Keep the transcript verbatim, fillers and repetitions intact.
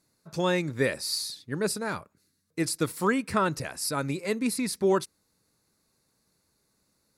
playing this, you're missing out. It's the free contests on the N B C Sports